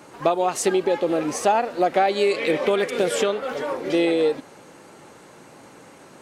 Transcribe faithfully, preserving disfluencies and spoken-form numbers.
Vamos a semipeatonalizar la calle en toda la extensión de